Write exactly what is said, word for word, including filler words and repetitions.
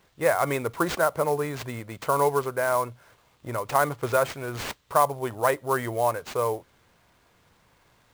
Yeah, I mean, the pre-snap penalties, the, the turnovers are down. You know, time of possession is probably right where you want it. So